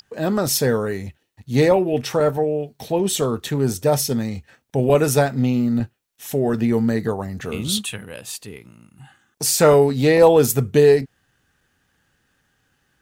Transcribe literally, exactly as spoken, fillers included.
emissary, Yale will travel closer to his destiny. But what does that mean for the Omega Rangers? Interesting. So Yale is the big